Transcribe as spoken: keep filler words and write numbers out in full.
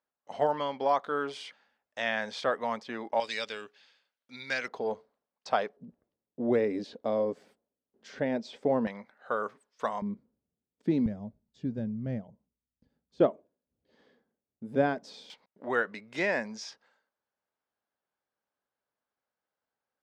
hormone blockers and start going through all the other medical type ways of transforming her from female to then male. So that's where it begins.